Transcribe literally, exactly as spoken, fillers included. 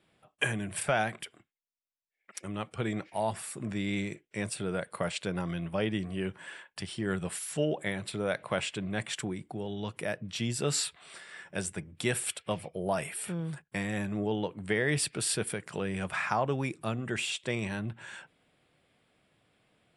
And in fact, I'm not putting off the answer to that question. I'm inviting you to hear the full answer to that question next week. We'll look at Jesus as the gift of life. Mm. And we'll look very specifically of how do we understand